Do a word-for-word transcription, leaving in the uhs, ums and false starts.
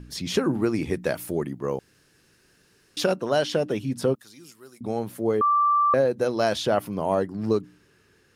So he should have really hit that forty, bro. Shot the last shot that he took because he was really going for it. That, that last shot from the arc looked